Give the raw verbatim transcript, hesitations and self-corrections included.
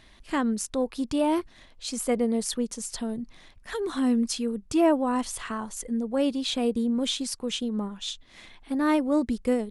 "Come, Storky dear," she said in her sweetest tone, "come home to your dear wife's house in the wady shady mushy squishy marsh, and I will be good.